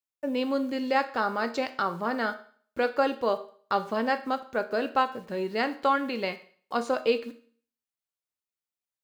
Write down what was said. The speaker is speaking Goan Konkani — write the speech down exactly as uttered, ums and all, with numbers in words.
नेमून दिल्ल्या कामांचे आव्हानां प्रकल्प आव्हानात्मक प्रकल्पाक धैर्यान तोंड दिलें असो एक